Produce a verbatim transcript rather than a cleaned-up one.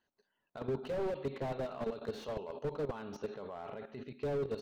Aboqueu la picada a la cassola poc abans d'acabar, rectifiqueu de